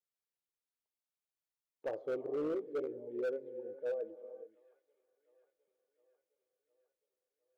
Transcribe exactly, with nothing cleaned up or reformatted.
Pasó el ruido, pero no vieron ningún caballo.